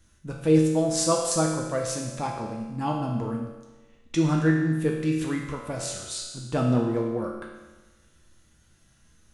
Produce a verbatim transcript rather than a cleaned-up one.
The faithful, self-sacrificing faculty, now numbering two hundred fifty-three professors, have done the real work.